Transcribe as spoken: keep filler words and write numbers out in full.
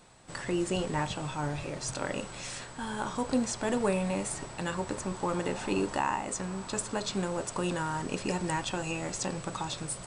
crazy natural horror hair story. Uh, hoping to spread awareness, and I hope it's informative for you guys, and just to let you know what's going on. If you have natural hair, certain precautions